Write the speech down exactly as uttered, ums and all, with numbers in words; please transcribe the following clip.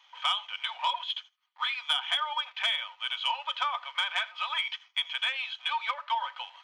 Found a new host? Read the harrowing tale that is all the talk of Manhattan's elite in today's New York Oracle.